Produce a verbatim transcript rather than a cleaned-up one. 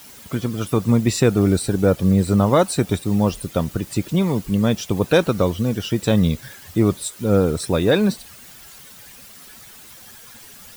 Потому что вот мы беседовали с ребятами из инноваций, то есть вы можете там прийти к ним, и вы понимаете, что вот это должны решить они. И вот э, с лояльностью